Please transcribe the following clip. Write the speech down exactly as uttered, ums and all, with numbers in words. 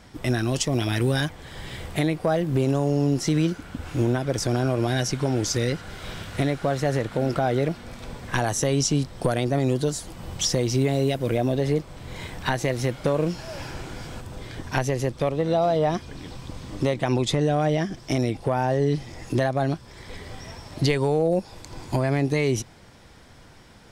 En la noche, una madrugada, en el cual vino un civil, una persona normal así como ustedes, en el cual se acercó un caballero a las seis y cuarenta minutos, seis y media podríamos decir, hacia el sector, hacia el sector del lado allá, del cambuche del lado allá, en el cual, de La Palma, llegó obviamente